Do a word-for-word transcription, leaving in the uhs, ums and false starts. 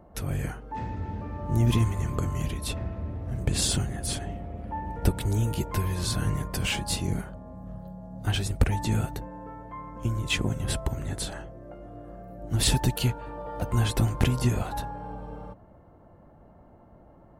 твоя. Не временем бы мерить, а бессонницей. То книги, то вязание, то шитье. А жизнь пройдет, и ничего не вспомнится. Но все-таки однажды он придет.